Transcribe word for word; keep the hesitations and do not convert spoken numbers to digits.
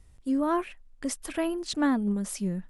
You are a strange man, monsieur.